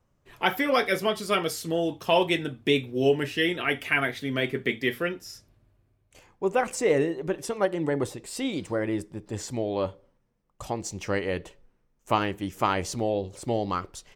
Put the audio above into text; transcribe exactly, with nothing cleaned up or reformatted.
I feel like as much as I'm a small cog in the big war machine, I can actually make a big difference. Well, that's it. But it's not like in Rainbow Six Siege, where it is the, the smaller, concentrated five v five small small maps.